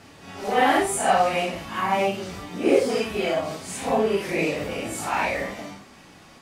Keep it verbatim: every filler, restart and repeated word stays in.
When I'm sewing, I usually feel totally creatively inspired.